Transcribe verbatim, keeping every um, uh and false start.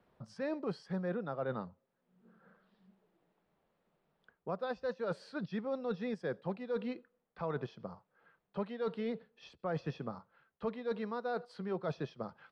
全部責める流れなの。私たちは自分の人生、時々倒れてしまう。時々失敗してしまう。時々まだ罪を犯してしまう。